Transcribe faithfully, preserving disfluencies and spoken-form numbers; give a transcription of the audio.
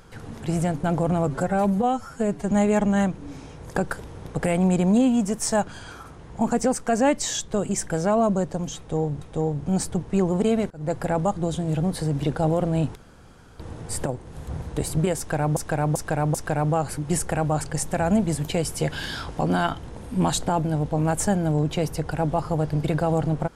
Президент Нагорного Карабаха, это, наверное, как, по крайней мере, мне видится, он хотел сказать, что и сказал об этом, что, что наступило время, когда Карабах должен вернуться за переговорный стол. То есть без, Карабах, Карабах, Карабах, Карабах, без карабахской стороны, без участия полномасштабного, полноценного участия Карабаха в этом переговорном процессе.